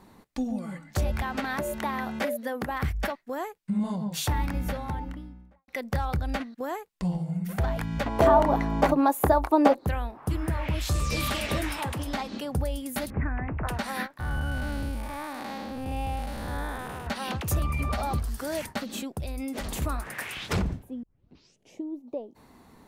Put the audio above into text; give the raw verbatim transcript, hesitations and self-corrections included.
board. Check out my style, is the rock of what? Mo. Shine is on me like a dog on a what? Bone. Fight the power, put myself on the throne. You know when shit is getting heavy like it weighs a ton. Uh-huh. Tape you up good, put you in the trunk. See, choose date.